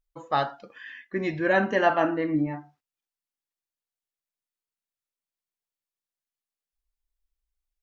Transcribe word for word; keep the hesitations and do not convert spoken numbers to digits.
ho fatto, quindi durante la pandemia.